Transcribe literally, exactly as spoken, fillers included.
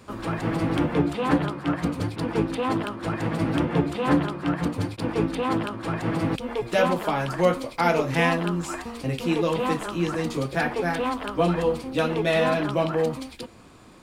Devil finds work for idle hands, and a kilo fits easily into a packback. Rumble, young man, rumble.